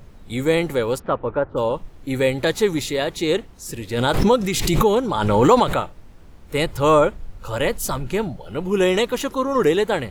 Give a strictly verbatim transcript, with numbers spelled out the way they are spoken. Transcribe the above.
Event वेवस्थापकाचो इव्हेंटाचे विशयाचेर सृजनात्मक दिश्टिकोण मानवलो म्हाका. तें थळ खरेंच सामकें मनभुलयणें कशें करून उडयलें ताणें.